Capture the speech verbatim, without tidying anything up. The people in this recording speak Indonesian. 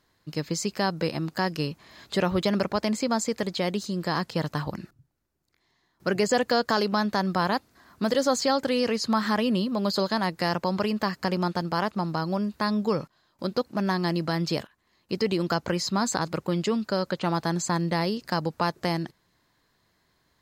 Geofisika B M K G, curah hujan berpotensi masih terjadi hingga akhir tahun. Bergeser ke Kalimantan Barat, Menteri Sosial Tri Risma hari ini mengusulkan agar pemerintah Kalimantan Barat membangun tanggul untuk menangani banjir. Itu diungkap Risma saat berkunjung ke Kecamatan Sandai, Kabupaten